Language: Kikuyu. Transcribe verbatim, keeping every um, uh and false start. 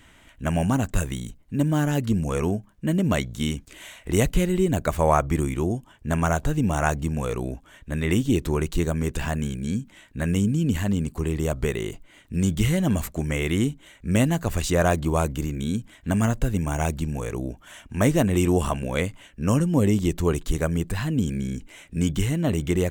Namo maratathi nĩ marangi mwerũ na nĩ maingĩ. Rĩa kerĩ rĩna kaba wa mbirũirũ na maratathi ma rangi mwerũ na nĩ rĩigĩtwo rĩkĩgamĩte hanini na nĩ inini hanini kũrĩ rĩa mbere. Ningĩ hena mabuku merĩ mena kaba cia rangi wa ngirini na maratathi ma rangi mwerũ. Maiganĩrĩirwo hamwe no rĩmwe rĩigĩtwo rĩkĩgamĩte hanini. Ningĩ hena rĩngĩ rĩa